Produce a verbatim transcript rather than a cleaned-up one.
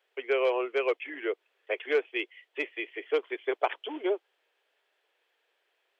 Il verra, on le verra plus, là. Fait que là, c'est, c'est, c'est ça, c'est ça partout, là.